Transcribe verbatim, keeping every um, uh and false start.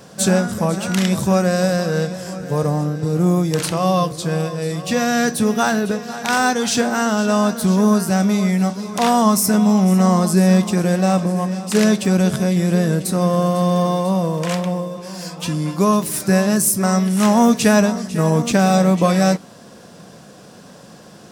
چه خاک میخوره قرآن روی تاقچه، ای که تو قلب عرش اعلی، تو زمین و آسمونا ذکر لبا ذکر خیر تو. کی گفته اسمم نوکر؟ نوکر باید